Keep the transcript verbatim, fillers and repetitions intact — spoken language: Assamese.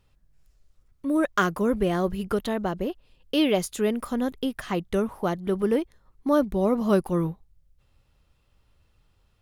মোৰ আগৰ বেয়া অভিজ্ঞতাৰ বাবে এই ৰেষ্টুৰেণ্টখনত এই খাদ্যৰ সোৱাদ ল'বলৈ মই বৰ ভয় কৰোঁ।